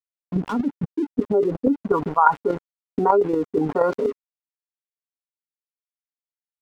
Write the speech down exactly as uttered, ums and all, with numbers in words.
and other sophisticated digital devices may use inverters.